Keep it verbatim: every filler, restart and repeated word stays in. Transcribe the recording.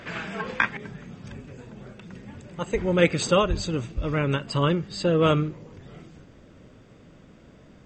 I think we'll make a start. It's sort of around that time. So, um,